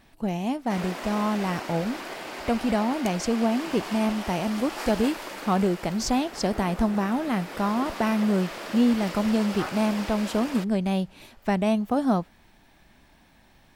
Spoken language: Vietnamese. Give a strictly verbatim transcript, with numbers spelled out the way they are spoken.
khỏe và được cho là ổn. Trong khi đó, Đại sứ quán Việt Nam tại Anh Quốc cho biết họ được cảnh sát sở tại thông báo là có ba người nghi là công nhân Việt Nam trong số những người này và đang phối hợp